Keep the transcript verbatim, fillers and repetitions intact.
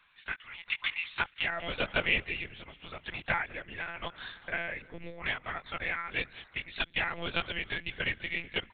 Stati Uniti, quindi sappiamo esattamente, io mi sono sposato in Italia, a Milano, eh, in comune, a Palazzo Reale, quindi sappiamo esattamente le differenze che